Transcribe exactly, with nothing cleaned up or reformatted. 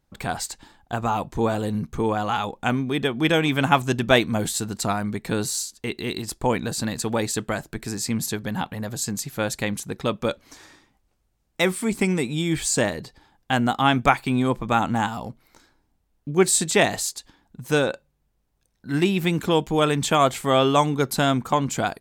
podcast about Puel in, Puel out, and we don't we don't even have the debate most of the time because it, it it's pointless and it's a waste of breath because it seems to have been happening ever since he first came to the club. But everything that you've said and that I'm backing you up about now would suggest that leaving Claude Puel in charge for a longer term contract